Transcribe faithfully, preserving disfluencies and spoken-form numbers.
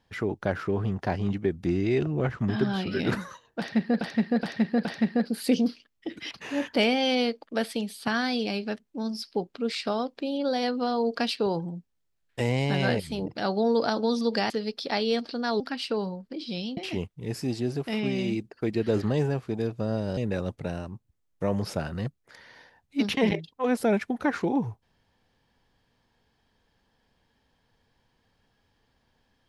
Cachorro, cachorro em carrinho de bebê, eu acho muito Ai, absurdo. é. Sim. Até, assim, sai, aí vai, vamos supor, pro shopping e leva o cachorro. Agora, É, assim, algum, lu- alguns lugares você vê que aí entra na lua o cachorro. Gente, gente, esses dias eu é. fui, foi Dia das Mães, né? Eu fui levar a mãe dela pra, pra almoçar, né? E tinha Uhum. gente no restaurante com cachorro.